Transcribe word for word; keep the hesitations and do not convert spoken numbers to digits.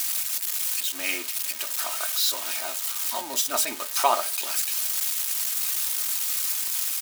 is made into products. So I have almost nothing but product left.